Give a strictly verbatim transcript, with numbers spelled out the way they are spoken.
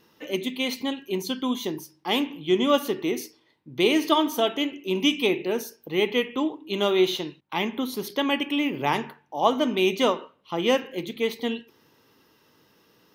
educational institutions and universities based on certain indicators related to innovation, and to systematically rank all the major higher educational